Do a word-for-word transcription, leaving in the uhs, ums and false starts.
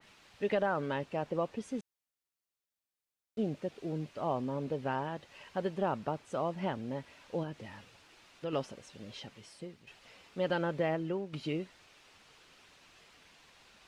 brukade anmärka att det var precis inte ett ont anande värld hade drabbats av henne och Adele. Då låtsades Venetia bli sur, medan Adele log djupt.